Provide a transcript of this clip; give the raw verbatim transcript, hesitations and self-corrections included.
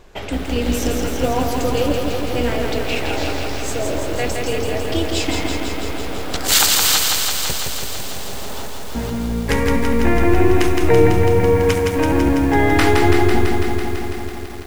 to clean some clothes today, then I will take shower. So let's clean the kitchen.